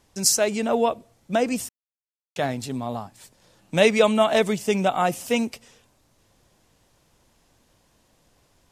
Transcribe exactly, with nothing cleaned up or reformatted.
and say, you know what, maybe things change in my life. Maybe I'm not everything that I think